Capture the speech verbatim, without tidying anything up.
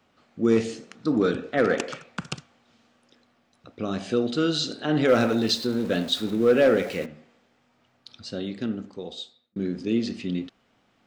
with the word Eric. Apply filters, and here I have a list of events with the word Eric in. So you can of course move these if you need to.